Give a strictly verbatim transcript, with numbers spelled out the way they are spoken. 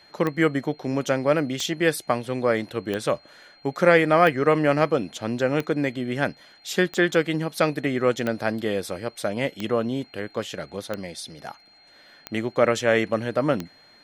코르비오 미국 국무장관은 미 씨비에스 방송과의 인터뷰에서 우크라이나와 유럽연합은 전쟁을 끝내기 위한 실질적인 협상들이 이루어지는 단계에서 협상의 일원이 될 것이라고 설명했습니다. 미국과 러시아의 이번 회담은